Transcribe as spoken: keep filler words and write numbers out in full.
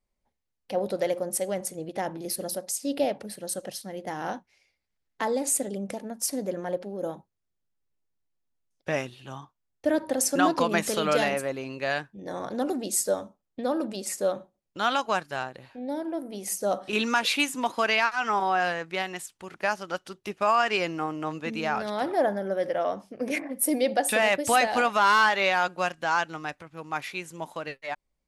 che ha avuto delle conseguenze inevitabili sulla sua psiche e poi sulla sua personalità, all'essere l'incarnazione del male puro, Bello. però Non trasformato in come solo intelligenza. leveling. eh. No, non l'ho visto, non l'ho visto, Non lo guardare. non l'ho visto. Il macismo coreano eh, viene spurgato da tutti i pori e non, non vedi No, altro. allora non lo vedrò. Grazie, mi è bastata Cioè, puoi questa. provare a guardarlo, ma è proprio un macismo coreano.